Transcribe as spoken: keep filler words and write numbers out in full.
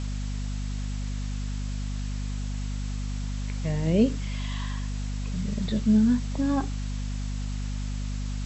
Ok, che giornata.